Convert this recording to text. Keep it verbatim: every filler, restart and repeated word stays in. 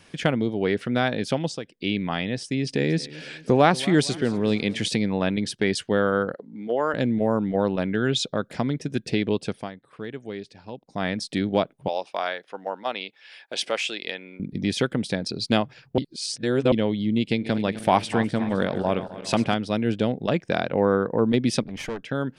trying to move away from that. It's almost like A minus these days. The last few years has been really interesting in the lending space, where more and more and more lenders are coming to the table to find creative ways to help clients do what qualify for more money, especially in these circumstances. Now, there's you know unique income like foster income, where a lot of sometimes lenders don't like that, or or maybe something short term.